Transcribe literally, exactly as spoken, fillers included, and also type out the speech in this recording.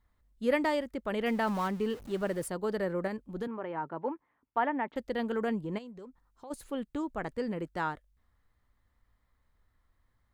இரண்டாயிரத்து பன்னிரண்டாம் ஆண்டில் இவரது சகோதரருடன் முதன்முறையாகவும், பல நட்சத்திரங்களுடன் இணைந்தும் ஹவுஸ்ஃபுல் டூ படத்தில் நடித்தார்.